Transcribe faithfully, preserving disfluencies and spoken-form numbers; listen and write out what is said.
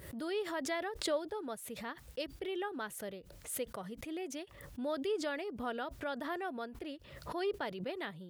ଦୁଇ ହଜାର ଚଉଦ ମସିହା ଏପ୍ରିଲ ମାସରେ ସେ କହିଥିଲେ ଯେ ମୋଦି ଜଣେ ଭଲ ପ୍ରଧାନମନ୍ତ୍ରୀ ହୋଇପାରିବେ ନାହିଁ ।